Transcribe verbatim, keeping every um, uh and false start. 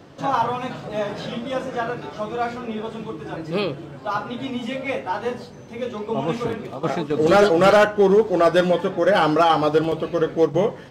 আরো অনেক শিল্পী আছে যারা সদর আসন নির্বাচন করতে যাচ্ছে, তো আপনি কি নিজেকে তাদের থেকে যোগ্য মনে করেন? ওনারা করুক ওনাদের মতো করে, আমরা আমাদের মতো করে করব।